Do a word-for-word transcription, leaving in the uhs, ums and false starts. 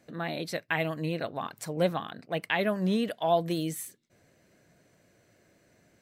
at my age that I don't need a lot to live on. Like, I don't need all these